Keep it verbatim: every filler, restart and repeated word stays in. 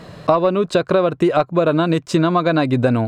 ಅವನು ಚಕ್ರವರ್ತಿ ಅಕ್ಬರನ ನೆಚ್ಚಿನ ಮಗನಾಗಿದ್ದನು.